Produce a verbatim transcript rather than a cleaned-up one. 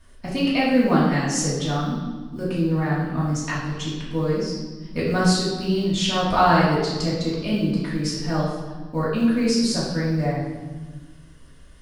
I think everyone has, said John, looking around on his apple-cheeked boys. It must have been a sharp eye that detected any decrease of health or increase of suffering there.